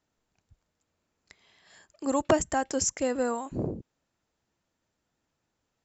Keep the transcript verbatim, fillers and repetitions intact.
группа статус кво